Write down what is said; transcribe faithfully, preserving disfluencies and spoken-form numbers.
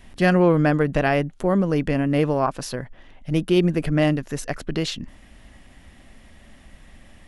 General remembered that I had formerly been a naval officer, and he gave me the command of this expedition.